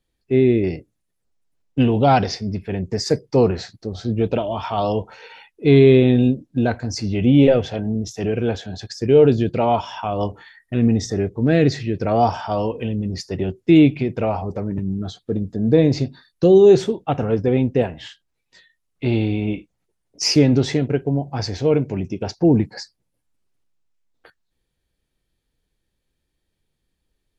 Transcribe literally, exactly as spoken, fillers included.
eh, lugares, en diferentes sectores. Entonces, yo he trabajado en la Cancillería, o sea, en el Ministerio de Relaciones Exteriores, yo he trabajado en el Ministerio de Comercio, yo he trabajado en el Ministerio T I C, he trabajado también en una superintendencia, todo eso a través de veinte años, eh, siendo siempre como asesor en políticas públicas.